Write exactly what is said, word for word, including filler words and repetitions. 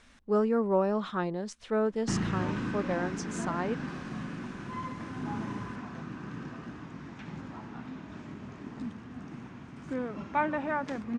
Will your Royal Highness throw this kind forbearance aside? 그 빨래 해야 돼.